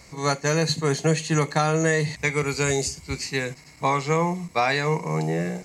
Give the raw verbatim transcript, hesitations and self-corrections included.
Obywatele społeczności lokalnej tego rodzaju instytucje tworzą, dbają o nie,